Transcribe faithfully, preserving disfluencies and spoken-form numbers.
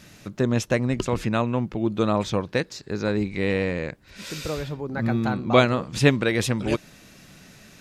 temes tècnics al final no hem pogut donar el sorteig, és a dir que... Sempre hagués pogut anar cantant. Mm, bueno, sempre haguéssim pogut...